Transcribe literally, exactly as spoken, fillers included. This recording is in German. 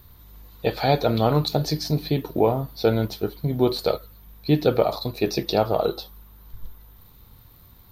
Er feiert am neunundzwanzigsten Februar seinen zwölften Geburtstag, wird aber achtundvierzig Jahre alt.